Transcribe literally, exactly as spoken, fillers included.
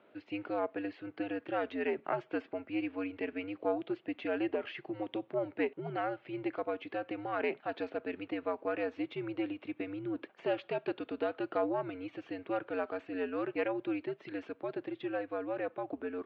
Susțin că apele sunt în retragere. Astăzi pompierii vor interveni cu auto speciale, dar și cu motopompe, una fiind de capacitate mare. Aceasta permite evacuarea zece mii de litri pe minut. Se așteaptă totodată ca oamenii să se întoarcă la casele lor, iar autoritățile să poată trece la evaluarea pagubelor